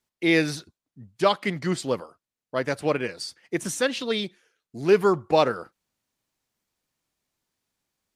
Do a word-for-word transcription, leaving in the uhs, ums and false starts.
is duck and goose liver, right? That's what it is. It's essentially liver butter.